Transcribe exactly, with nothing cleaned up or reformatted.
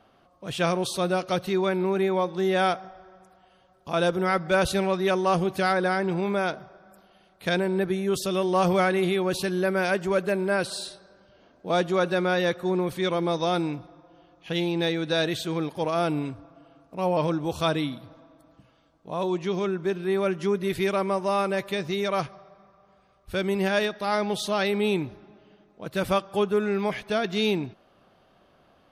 وشهر الصدقة والنور والضياء. قال ابن عباس رضي الله تعالى عنهما: كان النبي صلى الله عليه وسلم أجود الناس، وأجود ما يكون في رمضان حين يدارسه القرآن. رواه البخاري. وأوجه البر والجود في رمضان كثيرة، فمنها إطعام الصائمين وتفقد المحتاجين